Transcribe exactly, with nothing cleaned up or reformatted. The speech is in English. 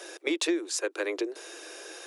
Me too, said Pennington.